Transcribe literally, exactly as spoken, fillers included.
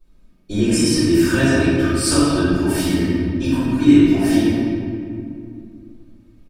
Il existe des fraises avec toutes sortes de profils, y compris des profils.